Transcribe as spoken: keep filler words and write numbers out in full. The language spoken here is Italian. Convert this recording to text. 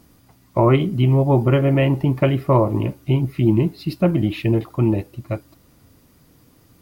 Poi di nuovo brevemente in California e infine si stabilisce nel Connecticut.